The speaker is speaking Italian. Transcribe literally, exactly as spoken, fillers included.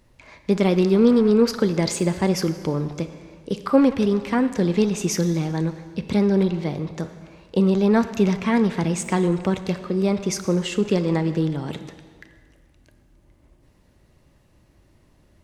Vedrai degli omini minuscoli darsi da fare sul ponte e come per incanto le vele si sollevano e prendono il vento e nelle notti da cani farai scalo in porti accoglienti sconosciuti alle navi dei lord.